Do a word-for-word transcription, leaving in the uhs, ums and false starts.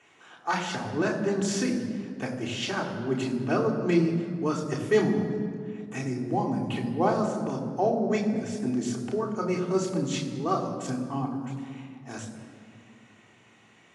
I shall let them see that the shadow which enveloped me was ephemeral, that a woman can rise above all weakness in the support of a husband she loves and honors, as